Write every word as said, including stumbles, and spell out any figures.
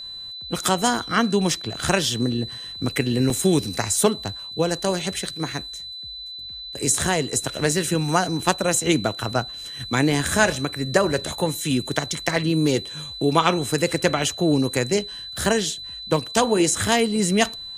القضاء عنده مشكله، خرج من النفوذ نتاع السلطه ولا تو يحبش يخدم حد. رئيس خايل استق... مازال في فتره صعيبه القضاء، معناها خارج مكن الدوله تحكم فيك وتعطيك تعليمات ومعروف هذاك تبع شكون وكذا، خرج دونك توا يسخايل لازم يقتل